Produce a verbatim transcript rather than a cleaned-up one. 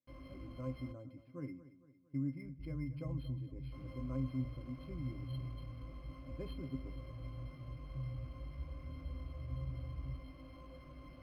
and in nineteen ninety-three he reviewed Jerry Johnson's edition of the nineteen forty-two Ulysses. And this was the book.